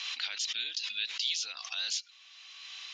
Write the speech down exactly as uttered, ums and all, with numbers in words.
Bild wird dieser als